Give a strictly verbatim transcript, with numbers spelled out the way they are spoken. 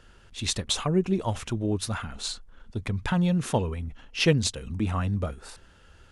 She steps hurriedly off towards the house, the companion following, Shenstone behind both.